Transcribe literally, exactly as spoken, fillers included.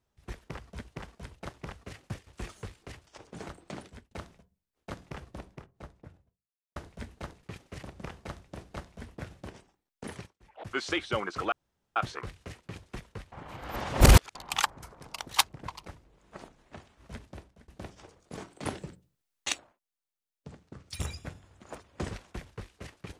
The safe zone is collapsing.